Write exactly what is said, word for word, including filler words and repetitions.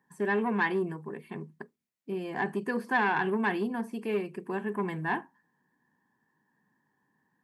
hacer algo marino, por ejemplo. Eh, ¿a ti te gusta algo marino así que, que puedas recomendar?